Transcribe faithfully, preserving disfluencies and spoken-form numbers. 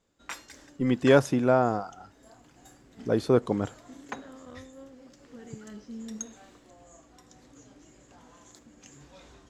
Y mi tía sí la, la hizo de comer. No, pobre gallina.